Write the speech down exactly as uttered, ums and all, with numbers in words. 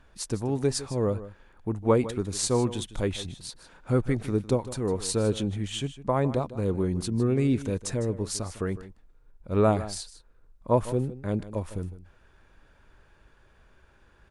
midst of all this horror, would wait with a soldier's patience, hoping for the doctor or surgeon who should bind up their wounds and relieve their terrible suffering. Alas, often and often,